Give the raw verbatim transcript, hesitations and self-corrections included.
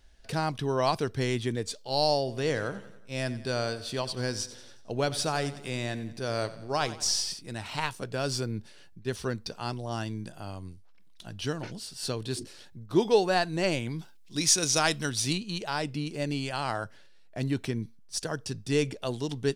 com to her author page, and it's all there. And uh, she also has a website and uh, writes in a half a dozen different online um, uh, journals. So just Google that name, Lisa Zeidner, Z E I D N E R, and you can start to dig a little bit